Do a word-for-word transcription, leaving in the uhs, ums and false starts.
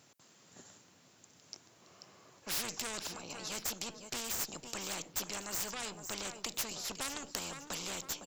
живет моя я тебе песню блядь тебя называю блядь ты че ебанутая блядь